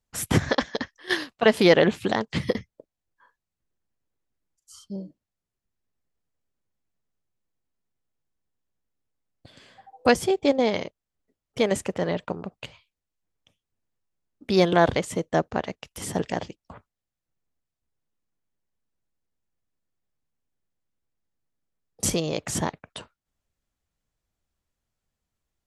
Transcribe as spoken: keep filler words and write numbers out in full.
Prefiero el flan. Sí. Pues sí, tiene, tienes que tener como que bien la receta para que te salga rico. Sí, exacto.